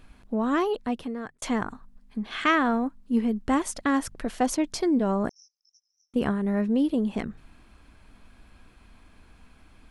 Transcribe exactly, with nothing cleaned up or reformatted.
Why, I cannot tell, and how, you had best ask Professor Tyndall the honor of meeting him.